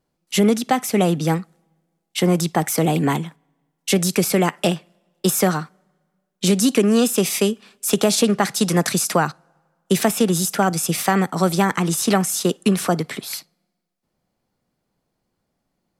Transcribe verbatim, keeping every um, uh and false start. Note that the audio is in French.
Je ne dis pas que cela est bien, je ne dis pas que cela est mal. Je dis que cela est et sera. Je dis que nier ces faits, c'est cacher une partie de notre histoire. Effacer les histoires de ces femmes revient à les silencier une fois de plus.